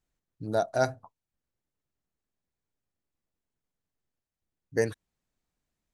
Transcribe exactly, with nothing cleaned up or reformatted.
لا. بين